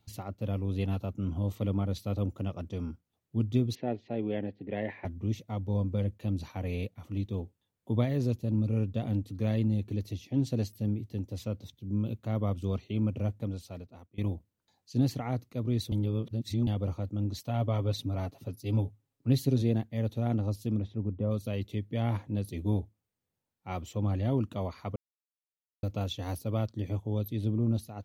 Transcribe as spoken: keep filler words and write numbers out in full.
ሰዓት ተዳልዎ ዜናታትን ሆፈለ ማረስታቶም ከነቀድም ውድብ ሳልሳይ ወያነ ትግራይ ሓዱሽ ኣቦ ወንበር ከም ዝሓረየ ኣፍሊጡ ጉባኤ ዘተን ምርዳእን ትግራይ ንክልተ ሽሕን ሰለስተ ሚእትን ተሳተፍቲ ብምእካብ ኣብ ዝወርሒ መድረክ ከም ዘሳለጥ ኣቢሩ ስነ ስርዓት ቀብሪ ሰኞ በረኸት መንግስታ ኣብ ኣስመራ ተፈጺሙ ሚኒስትር ዜና ኤርትራ ንኸሲ ሚኒስትር ጉዳይ ወጻኢ ኢትዮጵያ ነጺጉ ኣብ ሶማልያ ውልቃዊ ሓበሬታ ሰባት ሊሕኹ ወፂ ዝብሉ ነሰዓት